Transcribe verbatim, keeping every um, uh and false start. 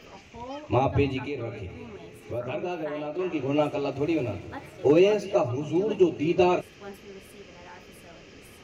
माफी जी के रखे वधारदा के बना तो उनकी गुनाह कल्ला थोड़ी बना ओएस का हुजूर जो दीदार